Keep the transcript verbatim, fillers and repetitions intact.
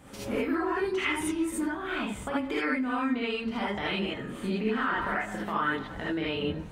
Everyone in Tassie is nice. Like, there are no mean Tasmanians. You'd be hard pressed to find a mean